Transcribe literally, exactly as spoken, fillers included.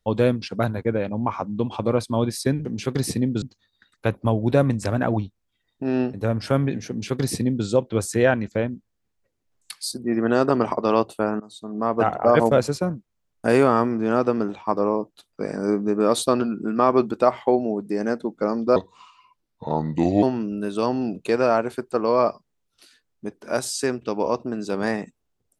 او ده شبهنا كده يعني. هم عندهم حضاره اسمها وادي السند، مش فاكر السنين بالظبط، كانت موجوده من زمان قوي. امم. انت مش فاهم، مش مش فاكر السنين بالظبط، بس هي يعني فاهم. بس دي, دي من أقدم الحضارات فعلا أصلا المعبد عارفها بتاعهم. اساسا. أيوة يا عم، دي من أقدم الحضارات يعني. دي- دي أصلا المعبد بتاعهم والديانات والكلام ده عندهم نظام كده، عارف انت اللي هو متقسم طبقات من زمان.